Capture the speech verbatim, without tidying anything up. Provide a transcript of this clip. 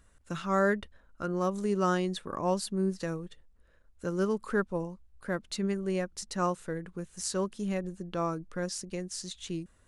The hard, unlovely lines were all smoothed out. The little cripple crept timidly up to Telford with the silky head of the dog pressed against his cheek.